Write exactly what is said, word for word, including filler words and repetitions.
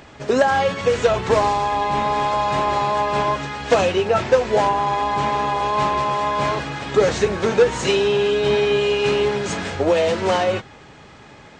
Life is a brawl, fighting up the wall, bursting through the seams when life